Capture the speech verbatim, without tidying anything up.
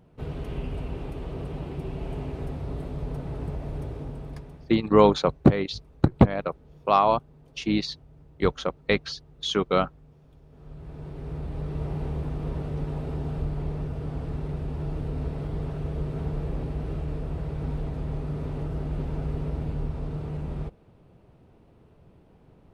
Thin rolls of paste prepared of flour, cheese, yolks of eggs, sugar.